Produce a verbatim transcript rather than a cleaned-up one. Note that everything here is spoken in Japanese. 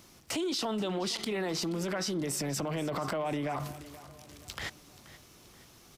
テンションでも押し切れないし難しいんですよね、その辺の関わりが。